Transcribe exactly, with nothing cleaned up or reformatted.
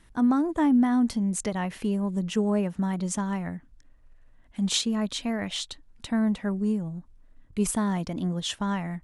Among thy mountains did I feel the joy of my desire, and she I cherished turned her wheel beside an English fire.